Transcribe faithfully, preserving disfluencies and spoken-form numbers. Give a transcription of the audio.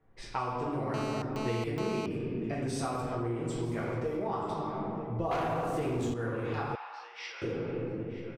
out the north, they can leave, and the South Koreans will get what they want. But things rarely happen as they should.